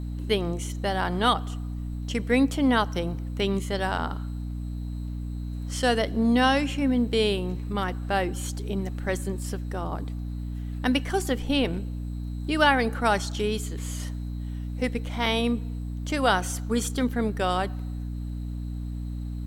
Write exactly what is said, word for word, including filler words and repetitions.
things that are not, to bring to nothing things that are, so that no human being might boast in the presence of God. And because of him, you are in Christ Jesus, who became to us wisdom from God,